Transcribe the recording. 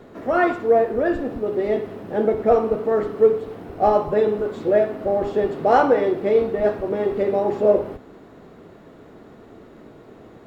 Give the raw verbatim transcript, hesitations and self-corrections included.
Christ risen from the dead and become the first fruits of them that slept, for since by man came death, by man came also